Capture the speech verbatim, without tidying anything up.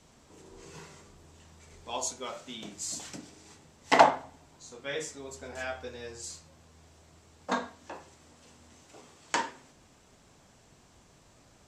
We've also got these. So basically what's going to happen is